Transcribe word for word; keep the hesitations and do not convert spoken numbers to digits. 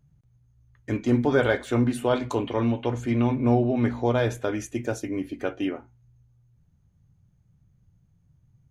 En tiempo de reacción visual y control motor fino no hubo mejora estadística significativa.